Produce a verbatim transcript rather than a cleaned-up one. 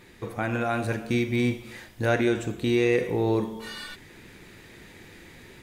तो final answer की भी जारी हो चुकी है और